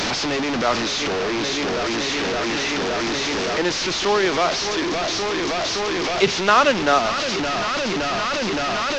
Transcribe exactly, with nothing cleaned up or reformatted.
fascinating about his story, his story, his story, his story, his story. And it's the story of us, too. It's not enough.